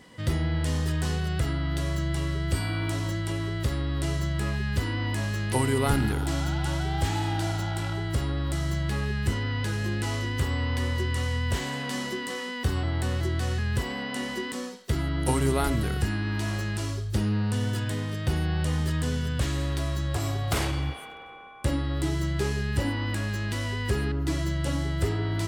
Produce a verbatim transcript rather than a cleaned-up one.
Audiolandia. Audiolandia.